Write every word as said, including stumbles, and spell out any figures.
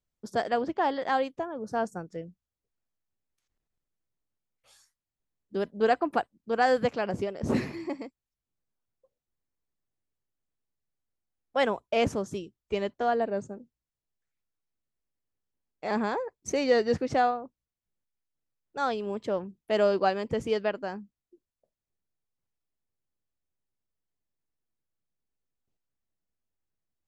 Gusta- La música de él ahorita me gusta bastante. Dura, dura, compa- dura declaraciones. Bueno, eso sí, tiene toda la razón. Ajá, sí, yo, yo he escuchado, no, y mucho, pero igualmente sí es verdad.